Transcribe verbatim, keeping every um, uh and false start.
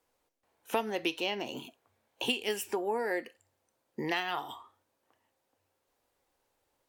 from the beginning. He is the Word now.